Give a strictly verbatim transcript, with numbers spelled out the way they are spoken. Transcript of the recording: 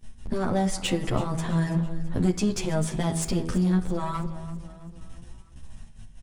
Not less true to all time are the details of that stately epilogue.